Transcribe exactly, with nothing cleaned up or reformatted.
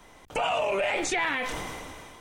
Boom! Headshot!